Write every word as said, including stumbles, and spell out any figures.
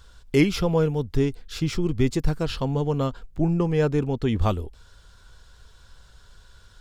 এই সময়ের মধ্যে শিশুর বেঁচে থাকার সম্ভাবনা পূর্ণ মেয়াদের মতোই ভাল।